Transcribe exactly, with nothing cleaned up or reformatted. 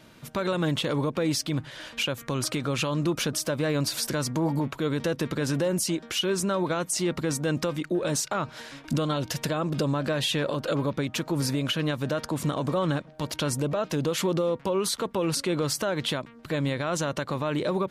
W Parlamencie Europejskim szef polskiego rządu, przedstawiając w Strasburgu priorytety prezydencji, przyznał rację prezydentowi U S A. Donald Trump domaga się od Europejczyków zwiększenia wydatków na obronę. Podczas debaty doszło do polsko-polskiego starcia. Premiera zaatakowali Europejczycy.